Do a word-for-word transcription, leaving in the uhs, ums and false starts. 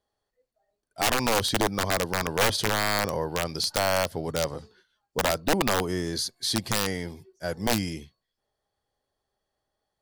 I don't know if she didn't know how to run a restaurant or run the staff or whatever. What I do know is she came at me